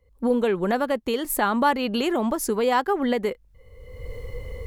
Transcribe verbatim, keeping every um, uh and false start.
உங்கள் உணவகத்தில் சாம்பார் இட்லி ரொம்ப சுவையாக உள்ளது